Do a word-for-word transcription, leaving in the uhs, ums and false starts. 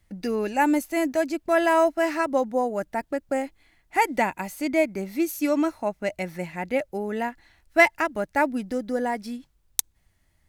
Do lãmesẽdɔdzikpɔlawo ƒe habɔbɔ wɔ takpekpe heda asi ɖe ɖevi siwo mexɔ ƒe eve haɖe o la ƒe abɔtabuidodo la dzi.